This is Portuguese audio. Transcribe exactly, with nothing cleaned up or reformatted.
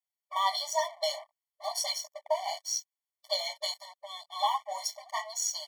Marisa Bel, não sei se tu conhece, que é feita com um arroz com carne seca.